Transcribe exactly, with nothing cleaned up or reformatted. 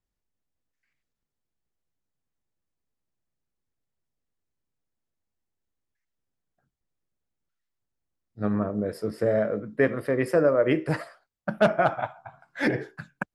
No mames, o sea, ¿te referís a la varita?